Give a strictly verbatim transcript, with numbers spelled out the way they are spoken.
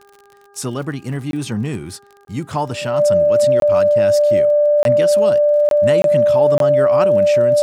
Celebrity interviews or news, you call the shots on what's in your podcast queue. And guess what? Now you can call them on your auto insurance